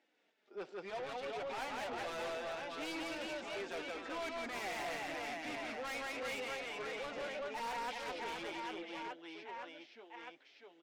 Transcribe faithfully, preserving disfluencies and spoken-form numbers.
The theology behind it was, Jesus is a good man. He did great things, but he wasn't actually, actually, actually,